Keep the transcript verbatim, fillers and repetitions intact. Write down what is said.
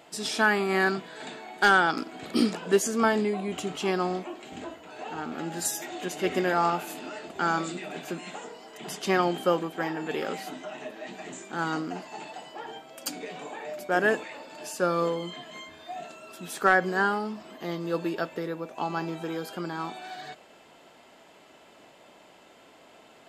This is Cheyenne. Um, this is my new YouTube channel. Um, I'm just just kicking it off. Um, it's a it's a channel filled with random videos. Um, that's about it. So subscribe now, and you'll be updated with all my new videos coming out.